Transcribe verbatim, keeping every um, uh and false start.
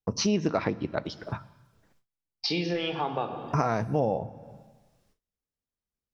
チーズが入ってたりしたら。チーズインハンバーグ。はい、も